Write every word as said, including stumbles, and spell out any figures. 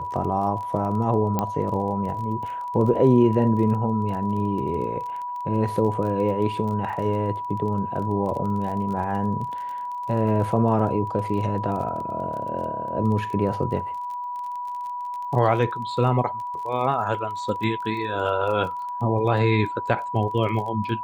الطلاق، فما هو مصيرهم يعني؟ وبأي ذنب هم يعني آه، سوف يعيشون حياة بدون أب وأم يعني معا؟ آه، فما رأيك في هذا آه، المشكل يا صديقي؟ وعليكم السلام ورحمة الله. أهلا صديقي. آه والله فتحت موضوع مهم جدا.